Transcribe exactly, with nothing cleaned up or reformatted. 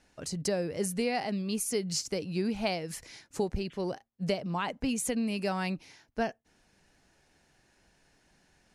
to do. Is there a message that you have for people that might be sitting there going, but